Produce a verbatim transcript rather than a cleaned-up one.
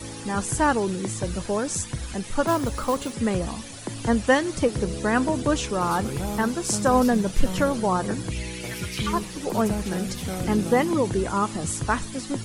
"Now saddle me," said the horse, "and put on the coat of mail, and then take the bramble bush rod, and the stone, and the pitcher of water, and the pot of ointment, and then we'll be off as fast as we